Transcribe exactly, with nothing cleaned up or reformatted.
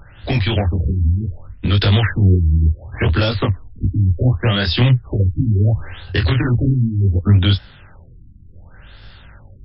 concurrence au produit, notamment sur place, une consternation. Écoutez le de